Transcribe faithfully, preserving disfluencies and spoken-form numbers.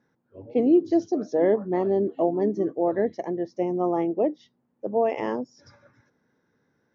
Can you just observe men and omens in order to understand the language? The boy asked.